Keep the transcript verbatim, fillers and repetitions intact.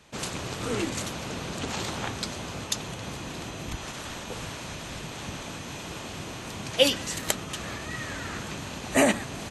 Eight.